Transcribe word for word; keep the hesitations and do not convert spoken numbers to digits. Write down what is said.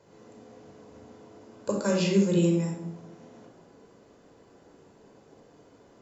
покажи время